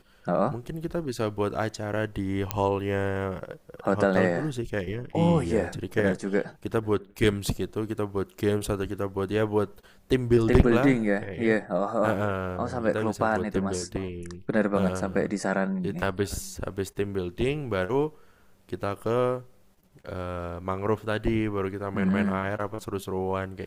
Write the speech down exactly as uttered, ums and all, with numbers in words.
Oh, Mungkin kita bisa buat acara di hallnya hotelnya hotel ya. dulu sih kayaknya. Oh Iya, iya, jadi benar kayak juga. kita buat games gitu, kita buat games atau kita buat ya buat team Team building lah building ya. kayaknya. Iya. Oh, oh. Ah, ah, Oh, sampai kita bisa kelupaan buat itu, team Mas. building. Benar banget sampai Ah, disaranin Kita ini. habis habis team building baru kita ke eh, mangrove tadi, baru kita main-main Mm-mm. air apa seru-seruan kayak